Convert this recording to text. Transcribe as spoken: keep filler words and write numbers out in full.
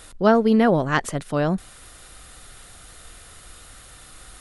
Well, we know all that, said Foyle.